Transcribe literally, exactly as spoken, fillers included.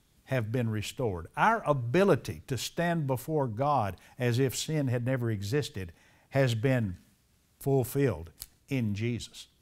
have been restored. Our ability to stand before God as if sin had never existed has been fulfilled in Jesus.